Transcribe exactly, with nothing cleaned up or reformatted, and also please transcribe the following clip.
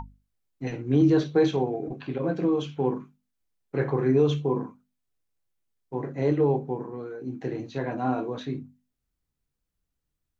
en millas, pues, o, o kilómetros por recorridos por, por él o por eh, inteligencia ganada, algo así.